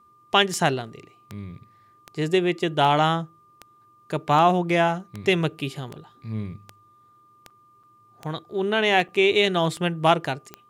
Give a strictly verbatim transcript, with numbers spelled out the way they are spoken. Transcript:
ਪੰਜ ਸਾਲਾਂ ਦੇ ਲਈ, ਜਿਸ ਦੇ ਵਿੱਚ ਦਾਲਾਂ, ਕਪਾਹ ਹੋ ਗਿਆ ਅਤੇ ਮੱਕੀ ਸ਼ਾਮਲ ਆ। ਹੁਣ ਉਹਨਾਂ ਨੇ ਆ ਕੇ ਇਹ ਅਨਾਊਂਸਮੈਂਟ ਬਾਹਰ ਕਰਤੀ